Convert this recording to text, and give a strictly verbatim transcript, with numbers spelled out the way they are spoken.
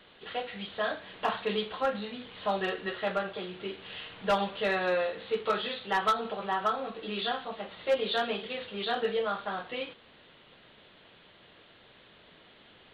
très puissant parce que les produits sont de, de très bonne qualité. Donc, euh, c'est pas juste la vente pour de la vente. Les gens sont satisfaits, les gens maigrissent, les gens deviennent en santé.